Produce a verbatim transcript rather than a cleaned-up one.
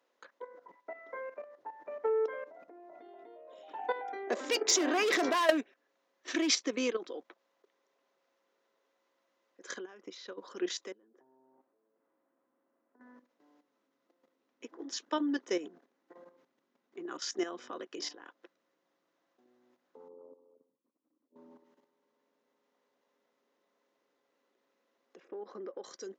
Een fikse regenbui vriest de wereld op. Het geluid is zo geruststellend. Ik ontspan meteen en al snel val ik in slaap. De volgende ochtend